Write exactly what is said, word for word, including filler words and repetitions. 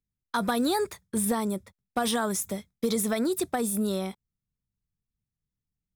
Абонент занят. Пожалуйста, перезвоните позднее.